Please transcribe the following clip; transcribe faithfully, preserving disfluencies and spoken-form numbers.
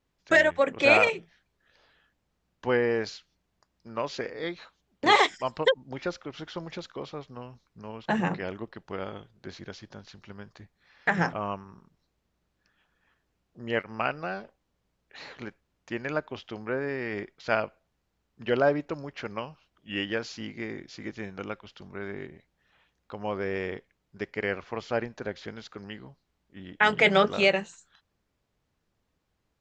¿Pero Sí, por o sea, qué? pues, no sé, pues van por muchas cosas, son muchas cosas, ¿no? No es como Ajá, que algo que pueda decir así tan simplemente. ajá, Am, Mi hermana le tiene la costumbre de, o sea, yo la evito mucho, ¿no? Y ella sigue, sigue teniendo la costumbre de, como de, de querer forzar interacciones conmigo y, y aunque yo no no la, quieras.